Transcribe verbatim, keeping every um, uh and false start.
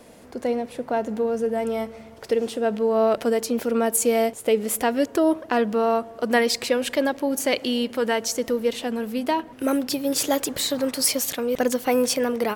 Tutaj na przykład było zadanie, w którym trzeba było podać informacje z tej wystawy tu, albo odnaleźć książkę na półce i podać tytuł wiersza Norwida. Mam dziewięć lat i przyszedłem tu z siostrą. Bardzo fajnie się nam gra.